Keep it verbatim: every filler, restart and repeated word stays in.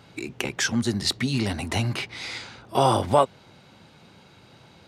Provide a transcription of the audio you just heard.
Ik kijk soms in de spiegel en ik denk... Oh, wat...